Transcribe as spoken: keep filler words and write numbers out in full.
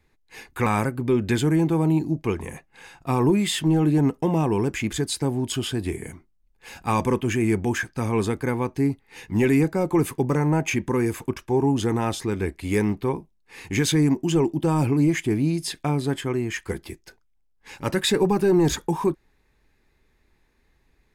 Clark byl dezorientovaný úplně a Louis měl jen o málo lepší představu, co se děje. A protože je Bosch tahal za kravaty, měli jakákoliv obrana či projev odporu za následek jen to, že se jim uzel utáhl ještě víc a začali je škrtit. A tak se oba téměř ochotně